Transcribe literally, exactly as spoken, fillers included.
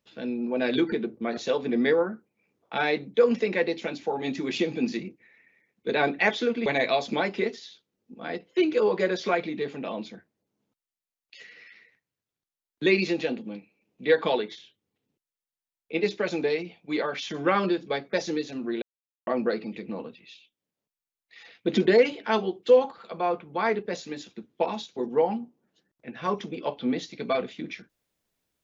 And when I look at myself in the mirror, I don't think I did transform into a chimpanzee. But I'm absolutely, when I ask my kids, I think I will get a slightly different answer. Ladies and gentlemen, dear colleagues, in this present day, we are surrounded by pessimism related to groundbreaking technologies. But today, I will talk about why the pessimists of the past were wrong and how to be optimistic about the future.